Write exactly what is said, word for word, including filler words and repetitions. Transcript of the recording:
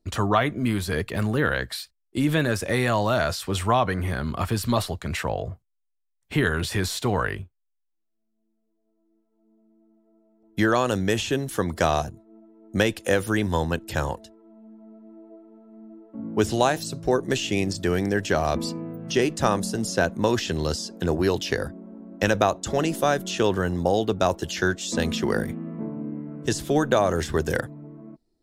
to write music and lyrics, even as A L S was robbing him of his muscle control. Here's his story. You're on a mission from God. Make every moment count. With life support machines doing their jobs, Jay Thompson sat motionless in a wheelchair, and about twenty-five children mulled about the church sanctuary. His four daughters were there.